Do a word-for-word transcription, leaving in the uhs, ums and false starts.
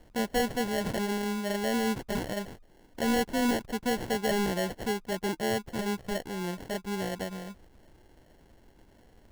Professor Hannon, the Lennon Center, and the two that Professor Gomez took that an earth and settlement had led at her.